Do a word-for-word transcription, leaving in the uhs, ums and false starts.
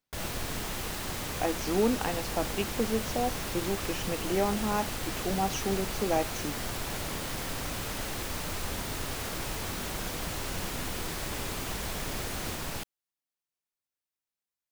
Als Sohn eines Fabrikbesitzers besuchte Schmidt-Leonhard die Thomasschule zu Leipzig.